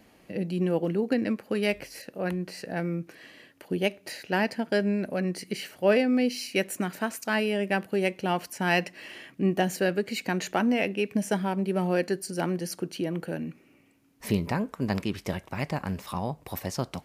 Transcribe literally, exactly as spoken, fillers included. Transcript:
die Neurologin im Projekt und ähm, Projektleiterin, und ich freue mich jetzt nach fast dreijähriger Projektlaufzeit, dass wir wirklich ganz spannende Ergebnisse haben, die wir heute zusammen diskutieren können. Vielen Dank, und dann gebe ich direkt weiter an Frau Professor Doktor